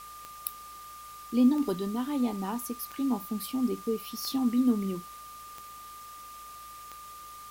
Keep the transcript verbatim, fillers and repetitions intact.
Les nombres de Narayana s'expriment en fonction des coefficients binomiaux.